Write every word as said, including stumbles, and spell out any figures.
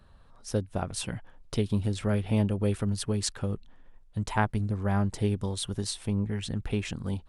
said Vavasor, taking his right hand away from his waistcoat and tapping the round tables with his fingers impatiently.